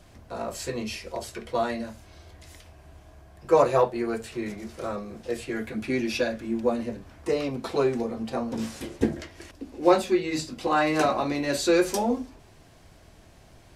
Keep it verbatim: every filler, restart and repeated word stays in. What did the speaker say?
uh, finish off the planer. God help you if you um, if you're a computer shaper, you won't have a damn clue what I'm telling you. Once we use the planer, I mean our Surform,